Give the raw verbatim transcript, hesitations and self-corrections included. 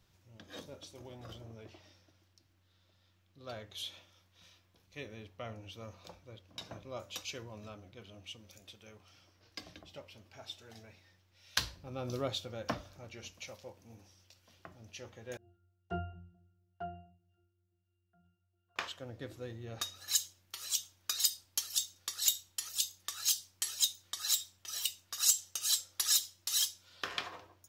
Right, so that's the wings and the legs. Keep these bones though, I'd like to chew on them, it gives them something to do, stops them pestering me. And then the rest of it I just chop up and, and chuck it in. Just going to give the uh,